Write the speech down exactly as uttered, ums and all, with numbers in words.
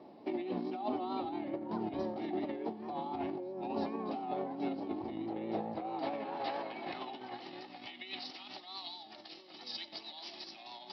It's alright, just baby, it's fine. For some time, just to see me die. Maybe it's not wrong to sing along the song.